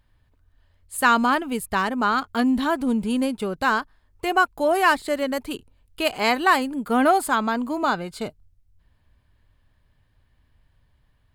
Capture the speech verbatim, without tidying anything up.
સામાન વિસ્તારમાં અંધાધૂંધીને જોતાં, તેમાં કોઈ આશ્ચર્ય નથી કે એરલાઇન ઘણો સામાન ગુમાવે છે.